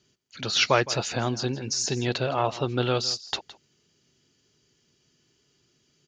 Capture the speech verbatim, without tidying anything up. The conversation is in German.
Für das Schweizer Fernsehen inszenierte Arthur Millers "Tom